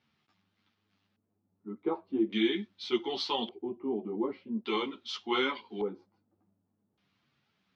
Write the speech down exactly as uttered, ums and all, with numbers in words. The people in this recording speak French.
Le quartier gay se concentre autour de Washington Square West.